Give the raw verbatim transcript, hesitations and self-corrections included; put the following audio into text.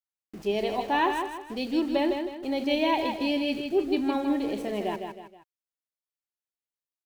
jeere Ocass nde Diourbel ina jeeya e jeereji ɓurɗi mawnude e Sénégal